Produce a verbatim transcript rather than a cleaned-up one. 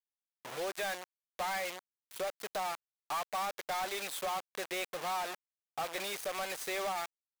भोजन, पानी, स्वच्छता, आपातकालीन स्वास्थ्य देखभाल, अग्निशमन सेवा,